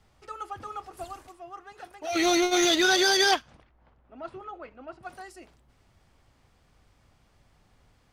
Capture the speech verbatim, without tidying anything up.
Falta uno, falta uno, por favor, por favor, vengan, vengan. Uy, uy, uy, ayuda, ayuda, ayuda. Nomás uno, güey, nomás falta ese.